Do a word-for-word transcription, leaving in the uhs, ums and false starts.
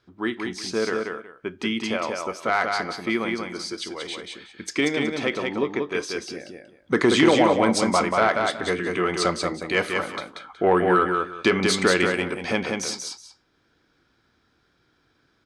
reconsider the details, the facts, and the feelings of the situation. It's getting them to take a look at this again. Because you don't want to win somebody back just because you're doing something different or you're demonstrating independence.